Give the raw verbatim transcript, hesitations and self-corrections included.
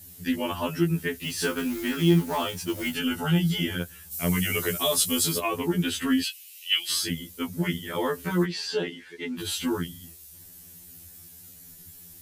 the one hundred fifty-seven million rides that we deliver in a year, and when you look at us versus other industries, you'll see that we are a very safe industry.